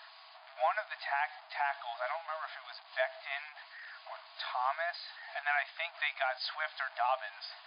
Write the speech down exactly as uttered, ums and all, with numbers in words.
one of the tack- tackles, I don't remember if it was Becton or Thomas, and then I think they got Swift or Dobbins.